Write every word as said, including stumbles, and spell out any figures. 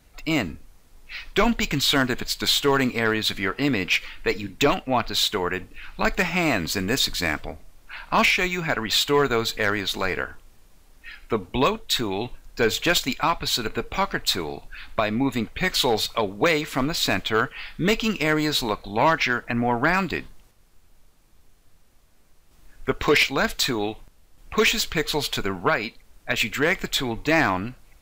in. Don't be concerned if it's distorting areas of your image that you don't want distorted, like the hands in this example. I'll show you how to restore those areas later. The Bloat tool does just the opposite of the Pucker tool by moving pixels away from the center, making areas look larger and more rounded. The Push Left tool pushes pixels to the right as you drag the tool down